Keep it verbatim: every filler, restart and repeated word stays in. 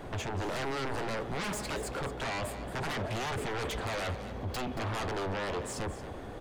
mushrooms and onions, and the rest gets cooked off. Look at that beautiful rich color, deep mahogany red. It's so